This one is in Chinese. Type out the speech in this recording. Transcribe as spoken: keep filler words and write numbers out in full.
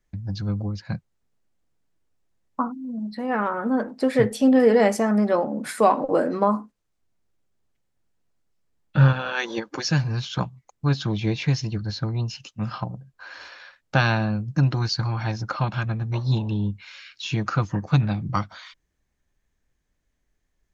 看这个国产。哦，这样啊，那就是听着有点像那种爽文吗？呃，也不是很爽，不过主角确实有的时候运气挺好的，但更多时候还是靠他的那个毅力去克服困难吧。